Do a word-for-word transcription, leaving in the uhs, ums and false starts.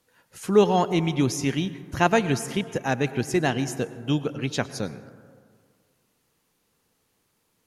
Florent Emilio Siri travaille le script avec le scénariste Doug Richardson.